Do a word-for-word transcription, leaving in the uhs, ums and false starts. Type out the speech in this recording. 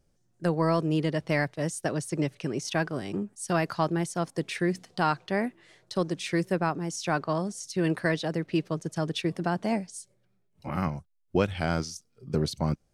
the world needed a therapist that was significantly struggling. So I called myself the Truth Doctor, told the truth about my struggles to encourage other people to tell the truth about theirs. Wow. What has the response